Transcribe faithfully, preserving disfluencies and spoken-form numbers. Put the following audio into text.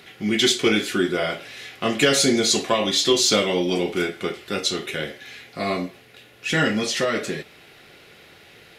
And we just put it through that. I'm guessing this will probably still settle a little bit, but that's okay. Um, Sharon, let's try a tape.